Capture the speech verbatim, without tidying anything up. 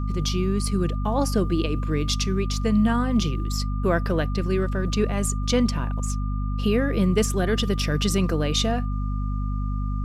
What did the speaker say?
to the Jews who would also be a bridge to reach the non-Jews, who are collectively referred to as Gentiles. Here in this letter to the churches in Galatia,